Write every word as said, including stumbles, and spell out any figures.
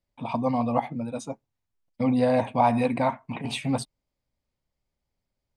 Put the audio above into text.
الحضانة ولا أروح المدرسة. أقول ياه الواحد يرجع ما كانش فيه مسؤولية.